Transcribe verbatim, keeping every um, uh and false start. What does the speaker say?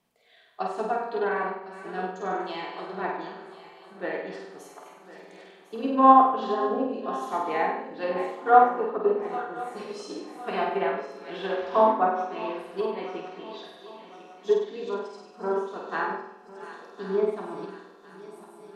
Osoba, która nauczyła mnie odwagi, by iść po swoje. I mimo, że mówi o sobie, że jest prostą kobietą ze wsi, to ja wiem, że to właśnie jest jej najpiękniejsze. Życzliwość, prostota i niesamowita.